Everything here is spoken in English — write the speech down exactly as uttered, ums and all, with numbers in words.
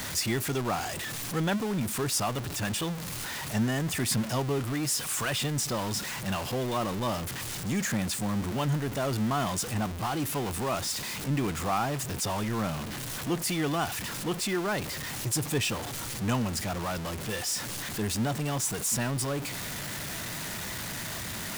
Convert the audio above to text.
is here for the ride. Remember when you first saw the potential? And then through some elbow grease, fresh installs, and a whole lot of love, you transformed one hundred thousand miles and a body full of rust into a drive that's all your own. Look to your left, look to your right. It's official. No one's got a ride like this. There's nothing else that sounds like